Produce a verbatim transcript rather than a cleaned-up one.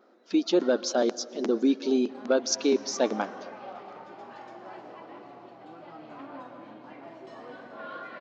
Featured websites in the weekly Webscape segment.